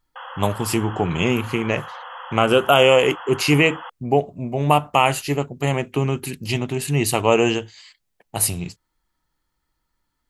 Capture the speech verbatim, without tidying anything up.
não consigo comer, enfim, né? Mas eu, aí eu, eu tive bom, uma parte, tive acompanhamento nutri- de nutricionista. Agora eu já, assim,